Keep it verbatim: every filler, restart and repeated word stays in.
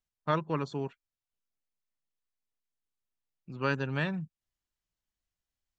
هالك ولا ثور؟ سبايدر مان.